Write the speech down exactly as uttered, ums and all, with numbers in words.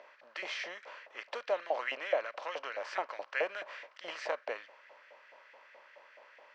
déchu et totalement ruiné à l'approche de la cinquantaine. Il s'appelle